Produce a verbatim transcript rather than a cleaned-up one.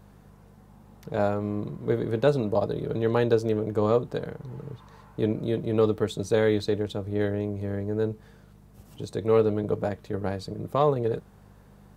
Um, if, if it doesn't bother you, and your mind doesn't even go out there, you, you, you know the person's there, you say to yourself, hearing, hearing, and then just ignore them and go back to your rising and falling in it.